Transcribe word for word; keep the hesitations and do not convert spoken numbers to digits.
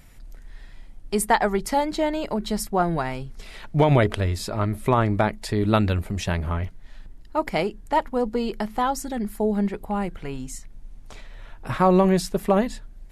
Is that a return journey or just one way? One way, please. I'm flying back to London from Shanghai. OK, that will be one thousand four hundred kuai, please. How long is the flight?